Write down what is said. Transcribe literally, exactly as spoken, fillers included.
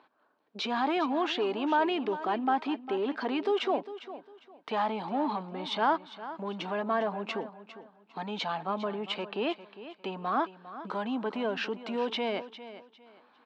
જ્યારે હું શેરીમાની દુકાનમાંથી તેલ ખરીદું છું ત્યારે હું હંમેશા મૂંઝવણમાં રહું છું. મને જાણવા મળ્યું છે કે તેમાં ઘણી બધી અશુદ્ધિઓ છે.